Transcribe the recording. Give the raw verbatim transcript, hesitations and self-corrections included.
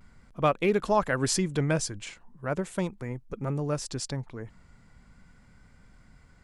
About eight o'clock I received a message, rather faintly, but nonetheless distinctly.